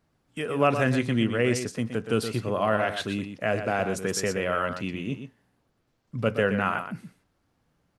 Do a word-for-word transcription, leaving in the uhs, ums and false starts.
a lot of times you can be raised to think that those people are actually as bad as they say they are on T V, but they're not.